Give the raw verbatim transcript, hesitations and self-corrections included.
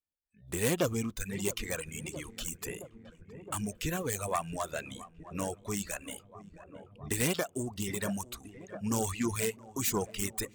Ndĩrenda wĩrutanĩrie kĩgeranio-inĩ gĩũkĩte. Amũkĩra wega wa Mwathani no kũigane. Ndĩrenda ũngĩrĩre mũtu no hiũhe ũcokete